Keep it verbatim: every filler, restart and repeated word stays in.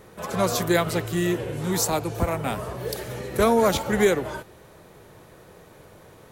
que nós tivemos aqui no estado do Paraná. Então, eu acho que primeiro,